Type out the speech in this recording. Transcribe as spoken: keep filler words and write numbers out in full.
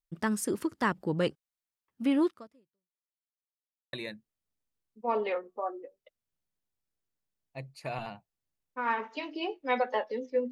tăng sự phức tạp của bệnh. Virus có thể liền volume volume अच्छा हाँ क्योंकि मैं बताती हूँ क्यों